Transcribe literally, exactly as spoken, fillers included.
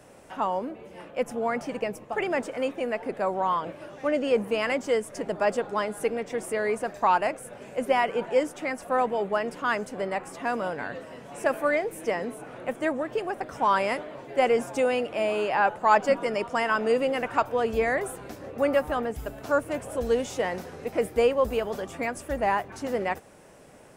Home. It's warranted against pretty much anything that could go wrong. One of the advantages to the Budget Blinds Signature series of products is that it is transferable one time to the next homeowner. So for instance, if they're working with a client that is doing a uh, project and they plan on moving in a couple of years, window film is the perfect solution because they will be able to transfer that to the next